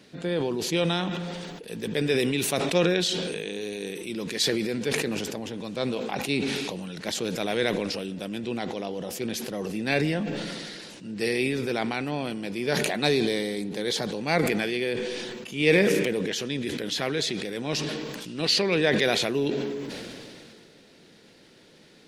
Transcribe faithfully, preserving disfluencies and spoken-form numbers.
Evoluciona, depende de mil factores eh, y lo que es evidente es que nos estamos encontrando aquí, como en el caso de Talavera con su ayuntamiento, una colaboración extraordinaria de ir de la mano en medidas que a nadie le interesa tomar, que nadie quiere, pero que son indispensables si queremos no solo ya que la salud